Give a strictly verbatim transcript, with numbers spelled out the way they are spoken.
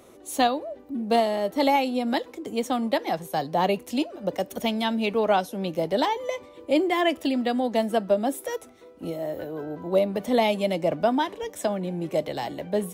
ሰው በተለያየ መልክ የሰውን ደም ያፈሳል ዳይሬክትሊ በቀጥተኛም ሄዶ ራሱ የሚገድል አለ ኢንዳይሬክትሊም ደግሞ ገንዘብ በመስጠት ወይም በተለያየ ነገር በማድረግ ሰውን የሚገድል አለ